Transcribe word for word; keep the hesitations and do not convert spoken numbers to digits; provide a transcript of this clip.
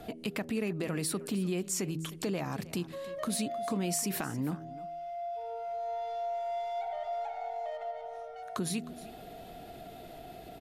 e capirebbero le sottigliezze di tutte le arti, così come essi fanno. Così